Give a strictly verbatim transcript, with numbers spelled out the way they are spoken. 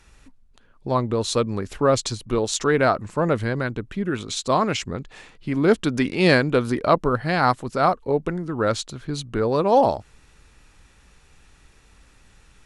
Longbill suddenly thrust his bill straight out in front of him, and to Peter's astonishment, he lifted the end of the upper half without opening the rest of his bill at all.